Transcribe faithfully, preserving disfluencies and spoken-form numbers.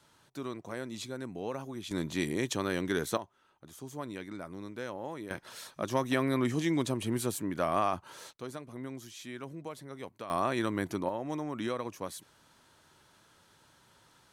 들은 과연 이 시간에 뭘 하고 계시는지 전화 연결해서 아주 소소한 이야기를 나누는데요. 예, 아, 중학교 이 학년으로 효진군 참 재밌었습니다. 더 이상 박명수 씨를 홍보할 생각이 없다. 이런 멘트 너무너무 리얼하고 좋았습니다.